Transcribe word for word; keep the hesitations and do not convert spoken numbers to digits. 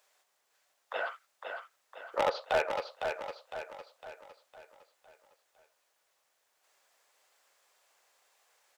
Aspetta, aspetta, aspetta, aspetta, aspetta, aspetta.